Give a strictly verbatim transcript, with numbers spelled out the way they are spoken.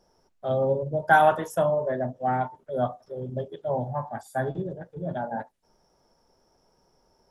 ờ, mua cao ate sô về làm quà cũng được, rồi mấy cái đồ hoa quả sấy rồi các thứ ở Đà Lạt.